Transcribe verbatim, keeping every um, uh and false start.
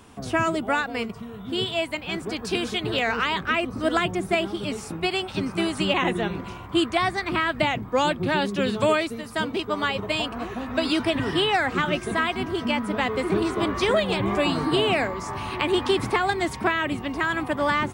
Charlie Brotman, he is an institution here. I, I would like to say he is spitting enthusiasm. He doesn't have that broadcaster's voice that some people might think, but you can hear how excited he gets about this, and he's been doing it for years. And he keeps telling this crowd, he's been telling them for the last